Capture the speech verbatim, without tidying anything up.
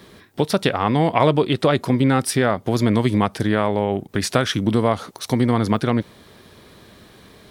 V podstate áno, alebo je to aj kombinácia povedzme nových materiálov pri starších budovách skombinované s materiálmi.